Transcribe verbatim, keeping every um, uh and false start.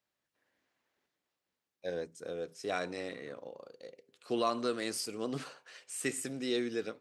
Evet, evet. Yani, eee, o eee, kullandığım enstrümanım sesim diyebilirim.